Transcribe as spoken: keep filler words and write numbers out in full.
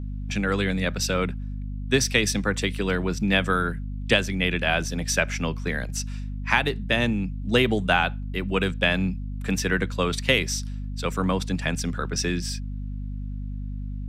mentioned earlier in the episode, this case in particular was never designated as an exceptional clearance. Had it been labeled that, it would have been considered a closed case. So for most intents and purposes,